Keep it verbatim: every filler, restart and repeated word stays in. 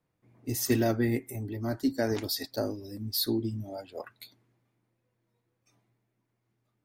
Es el ave emblemática de los estados de Misuri y Nueva York.